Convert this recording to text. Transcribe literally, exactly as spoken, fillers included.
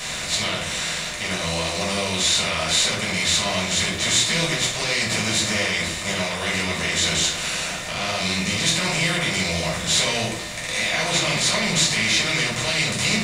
It's not, you know, uh, one of those uh, seventies songs that just still gets played to this day, you know, on a regular basis. Um, you just don't hear it anymore. So I was on some station and they were playing Deep